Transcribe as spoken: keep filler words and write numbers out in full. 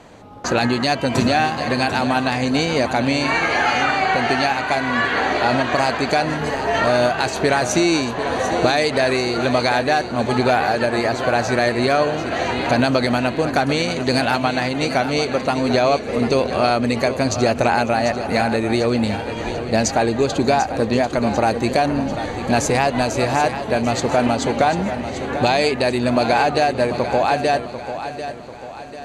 Selanjutnya tentunya dengan amanah ini ya kami tentunya akan uh, memperhatikan uh, aspirasi baik dari lembaga adat maupun juga dari aspirasi rakyat Riau, karena bagaimanapun kami dengan amanah ini kami bertanggung jawab untuk uh, meningkatkan kesejahteraan rakyat yang ada di Riau ini, dan sekaligus juga tentunya akan memperhatikan nasihat-nasihat dan masukan-masukan baik dari lembaga adat, dari tokoh adat